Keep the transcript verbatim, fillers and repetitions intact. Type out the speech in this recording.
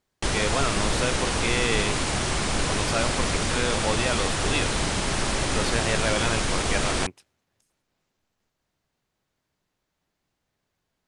Que bueno, no sé por qué, o no saben por qué Hitler odia a los judíos. Entonces ahí revelan el por qué realmente.